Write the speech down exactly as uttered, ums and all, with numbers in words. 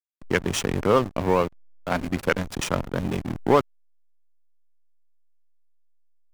kérdéseiről, ahol Dániel Ferenc is a vendégünk volt.